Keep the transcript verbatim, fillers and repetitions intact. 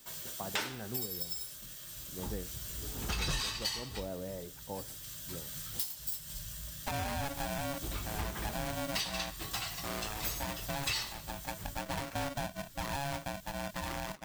para tener una nube, digamos. Entonces, en esta situación puede haber esas cosas, digamos.